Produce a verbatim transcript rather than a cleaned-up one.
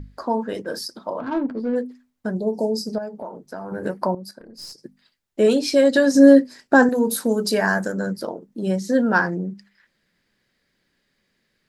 COVID 的时候，他们不是很多公司都在广招那个工程师，连一些就是半路出家的那种，也是蛮